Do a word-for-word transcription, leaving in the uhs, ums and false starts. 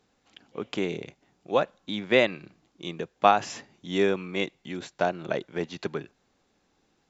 Okay, what event in the past year made you stun like vegetable?